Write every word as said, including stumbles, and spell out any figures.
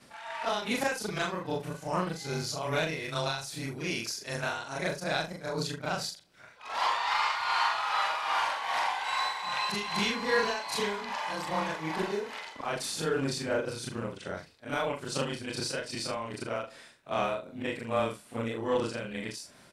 Um, you've had some memorable performances already in the last few weeks, and uh, I gotta tell you, I think that was your best. Do, do you hear that tune as one that we could do? I'd certainly see that as a Supernova track. And that one, for some reason, it's a sexy song. It's about uh, making love when the world is ending. It's